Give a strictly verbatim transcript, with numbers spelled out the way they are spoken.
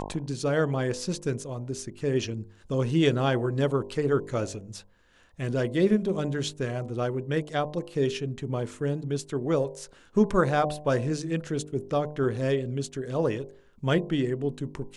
to desire my assistance on this occasion, though he and I were never cater cousins, and I gave him to understand that I would make application to my friend Mister Wilkes, who perhaps by his interest with Doctor Hay and Mister Elliot might be able to procure